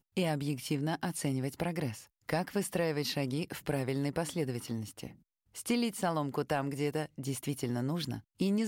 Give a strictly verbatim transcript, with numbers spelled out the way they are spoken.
и объективно оценивать прогресс. Как выстраивать шаги в правильной последовательности. Стелить соломку там, где это действительно нужно, и не